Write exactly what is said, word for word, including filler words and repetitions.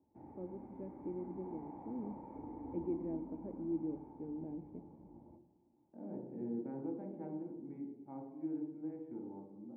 Fazla sıcak gelebilir gerçi ama Ege biraz daha iyi bir opsiyon belki. Evet, e, ben zaten kendim bir tatil yöresinde yaşıyorum aslında.